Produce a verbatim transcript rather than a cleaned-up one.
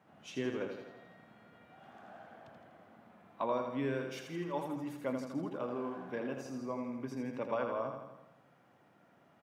Schielbrett. Aber wir spielen offensiv ganz gut, also wer letzte Saison ein bisschen mit dabei war,